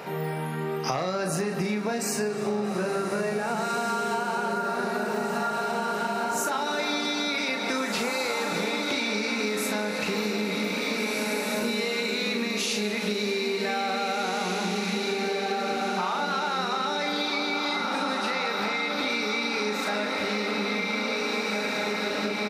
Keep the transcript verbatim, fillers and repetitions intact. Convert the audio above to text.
आज दिवस उगवला साई तुझे भेटीसाठी येईन शिर्डीला आई तुझे भेटीसाठी